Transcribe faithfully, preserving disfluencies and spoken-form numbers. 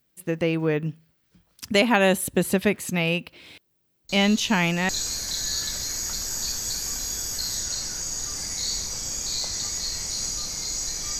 that they would, they had a specific snake in China.